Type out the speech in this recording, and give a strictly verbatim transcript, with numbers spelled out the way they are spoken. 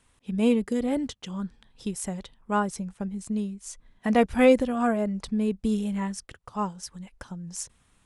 "He made a good end, John," he said, rising from his knees, "and I pray that our end may be in as good cause when it comes."